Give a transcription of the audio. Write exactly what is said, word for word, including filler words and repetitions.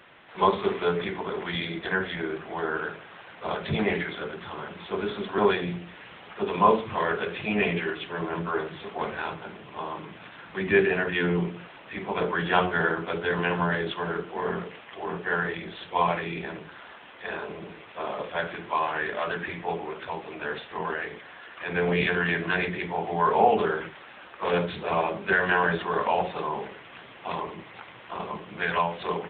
Most of the people that we interviewed were uh, teenagers at the time. So this is really, for the most part, a teenager's remembrance of what happened. Um, we did interview people that were younger, but their memories were, were, were very spotty and, and uh, affected by other people who had told them their story. And then we interviewed many people who were older, but uh, their memories were also, um, um, they had also